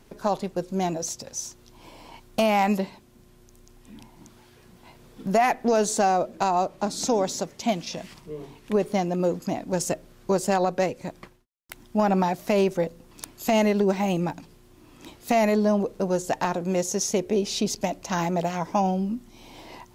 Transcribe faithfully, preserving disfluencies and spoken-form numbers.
difficulty with meniscus. And that was a, a, a source of tension within the movement, was, was Ella Baker. One of my favorite, Fannie Lou Hamer. Fannie Lou was out of Mississippi. She spent time at our home.